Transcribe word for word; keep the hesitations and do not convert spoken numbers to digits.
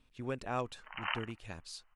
He went out with dirty caps.